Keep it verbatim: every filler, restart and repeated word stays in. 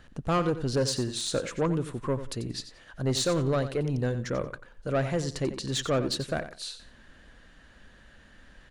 The powder possesses such wonderful properties, and is so unlike any known drug, that I hesitate to describe its effects.